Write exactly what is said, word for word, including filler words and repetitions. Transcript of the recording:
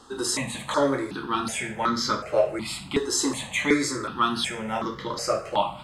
the sense of comedy that runs through one subplot. We get the sense of treason that runs through another plot subplot.